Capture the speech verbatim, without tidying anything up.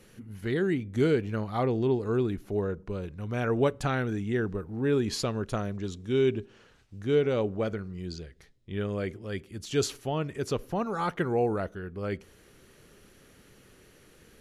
very good, you know, out a little early for it, but no matter what time of the year, but really summertime, just good, good uh, weather music, you know, like, like it's just fun. It's a fun rock and roll record. Like,